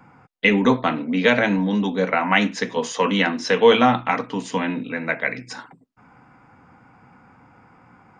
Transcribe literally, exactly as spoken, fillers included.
Europan Bigarren Mundu Gerra amaitzeko zorian zegoela hartu zuen lehendakaritza.